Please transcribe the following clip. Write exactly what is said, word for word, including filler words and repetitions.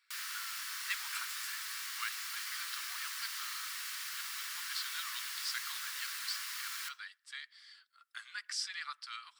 démocratisé. Ouais, exactement. Et en fait, euh, il y a beaucoup de professionnels aujourd'hui qui s'accordent à dire que cette période a été un accélérateur